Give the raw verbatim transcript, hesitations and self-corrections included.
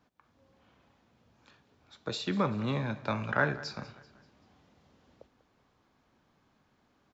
Спасибо, мне там нравится.